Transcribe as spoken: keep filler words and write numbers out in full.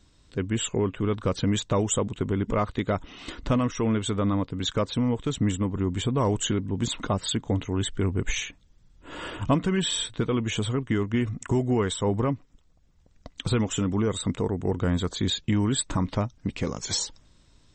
ყოველთვიურად გაცემის დაუსაბუთებელი პრაქტიკა, თანამშრომლებისა და დამატების გაცემა მოხდეს მიზნობრიობისა და აუცილებლობის მკაცრი კონტროლის პირობებში. ამ თემის დეტალების შესახებ გიორგი გოგუა ესაუბრა ზემოხსენებული არასამთავრობო ორგანიზაციის იურის თამთა მიქელაძეს.